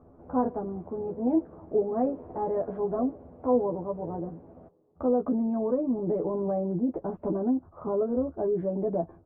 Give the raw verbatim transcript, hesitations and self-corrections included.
Картаның көмегімен оңай әрі жылдам тауып алуға болады. Қала күніне орай мұндай онлайн гид Астананың халықаралық әуежайында да